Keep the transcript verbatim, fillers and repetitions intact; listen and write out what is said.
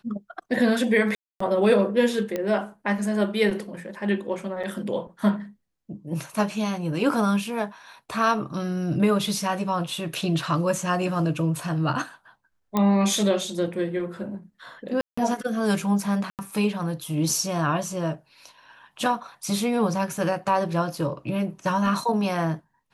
那可能是别人骗我的。我有认识别的 X 三 毕业的同学，他就跟我说那也很多。哼，嗯他骗你的，有可能是他嗯没有去其他地方去品尝过其他地方的中餐吧。嗯，是的，是的，对，有可能。对。埃克塞特它的中餐它非常的局限，而且知道其实因为我在埃克塞特待待的比较久，因为然后它后面